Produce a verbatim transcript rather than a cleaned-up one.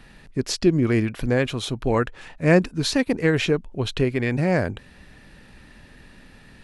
It stimulated financial support, and the second airship was taken in hand.